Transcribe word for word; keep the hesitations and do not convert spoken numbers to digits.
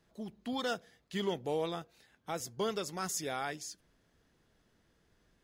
cultura quilombola, as bandas marciais.